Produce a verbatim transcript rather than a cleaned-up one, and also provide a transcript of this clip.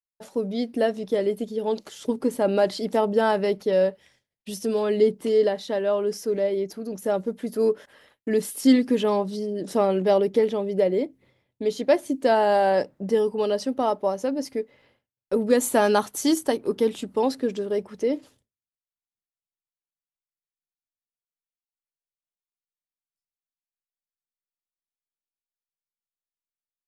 Afrobeat, là, vu qu'il y a l'été qui rentre, je trouve que ça match hyper bien avec euh, justement l'été, la chaleur, le soleil et tout. Donc c'est un peu plutôt le style que j'ai envie, enfin, vers lequel j'ai envie d'aller. Mais je sais pas si tu as des recommandations par rapport à ça, parce que ou bien c'est un artiste à- auquel tu penses que je devrais écouter.